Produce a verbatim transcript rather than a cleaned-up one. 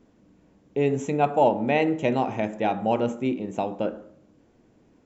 in Singapore men cannot have their modesty insulted